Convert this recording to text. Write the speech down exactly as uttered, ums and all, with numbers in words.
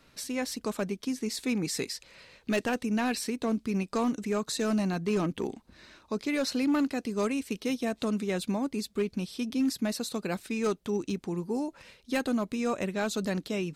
συκοφαντικής δυσφήμισης μετά την άρση των ποινικών διώξεων εναντίον του. Ο κύριος Λίμαν κατηγορήθηκε για τον βιασμό της Britney Higgins μέσα στο γραφείο του Υπουργού, για τον οποίο εργάζονταν και οι